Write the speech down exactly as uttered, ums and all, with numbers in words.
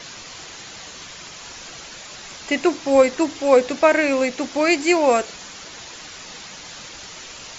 Ты тупой, тупой, тупорылый, тупой идиот!